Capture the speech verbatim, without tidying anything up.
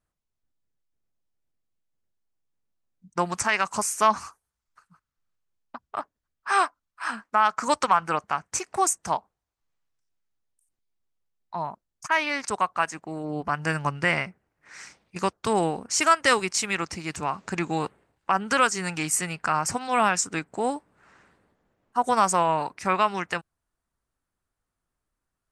너무 차이가 컸어? 나 그것도 만들었다. 티코스터. 어, 타일 조각 가지고 만드는 건데, 이것도 시간 때우기 취미로 되게 좋아. 그리고 만들어지는 게 있으니까 선물할 수도 있고, 하고 나서 결과물 때문에